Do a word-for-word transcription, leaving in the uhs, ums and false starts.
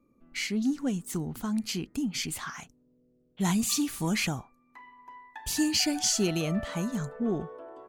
十一位祖方指定食材：兰溪佛手、天山雪莲培养物、